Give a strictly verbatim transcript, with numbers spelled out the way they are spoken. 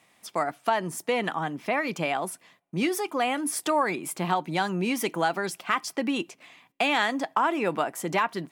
For a fun spin on fairy tales, Musicland Stories to help young music lovers catch the beat, and audiobooks adapted